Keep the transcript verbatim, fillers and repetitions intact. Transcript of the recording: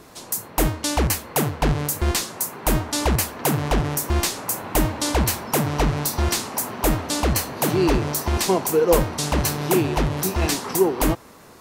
Yeah, pump it up. Yeah, P M Crew.